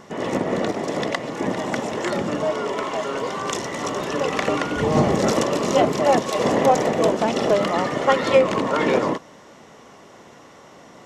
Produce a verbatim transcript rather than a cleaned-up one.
Yes, perfect. Wonderful. Thanks very much. Thank you.